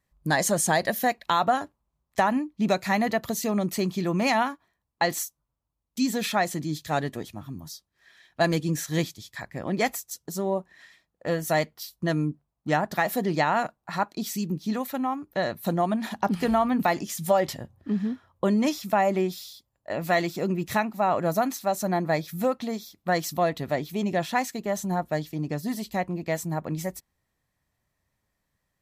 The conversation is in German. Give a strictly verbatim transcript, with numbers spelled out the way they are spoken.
Nicer Side-Effekt, aber dann lieber keine Depression und zehn Kilo mehr, als diese Scheiße, die ich gerade durchmachen muss. Weil mir ging's richtig kacke. Und jetzt so äh, seit einem ja, Dreivierteljahr habe ich sieben Kilo vernommen, äh, vernommen, abgenommen, weil ich's wollte. Mhm. Und nicht, weil ich äh, weil ich irgendwie krank war oder sonst was, sondern weil ich wirklich, weil ich's wollte, weil ich weniger Scheiß gegessen habe, weil ich weniger Süßigkeiten gegessen habe. Und ich setze